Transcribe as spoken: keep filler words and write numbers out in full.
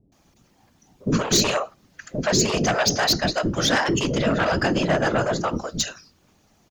Funció: facilitar les tasques de posar i treure la cadira de rodes del cotxe.